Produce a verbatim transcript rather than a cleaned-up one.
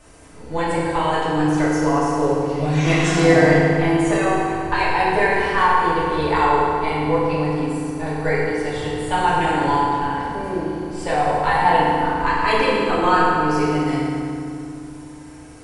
One's in college and one starts law school next year, and, and so I, I'm very happy to be out and working with these uh, great musicians. Some I've known a long time. Mm. So I had an, I, I did a lot of music, and then